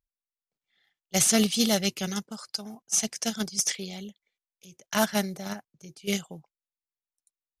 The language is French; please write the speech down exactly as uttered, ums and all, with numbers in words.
La seule ville avec un important secteur industriel est Aranda de Duero.